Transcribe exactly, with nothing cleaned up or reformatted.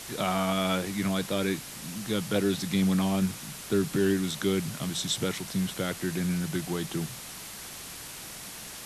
Uh, you know, I thought it got better as the game went on. Third period was good. Obviously, special teams factored in in a big way, too.